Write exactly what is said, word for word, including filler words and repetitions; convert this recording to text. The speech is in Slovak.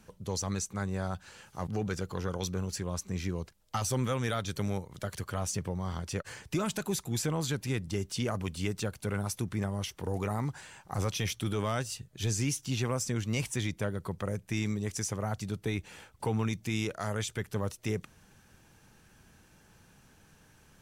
do zamestnania a vôbec akože rozbehnúť si vlastný život. A som veľmi rád, že tomu takto krásne pomáhate. Ty máš takú skúsenosť, že tie deti alebo dieťa, ktoré nastúpi na váš program a začne študovať, že zistí, že vlastne už nechce žiť tak ako predtým, nechce sa vrátiť do tej komunity a rešpektovať tie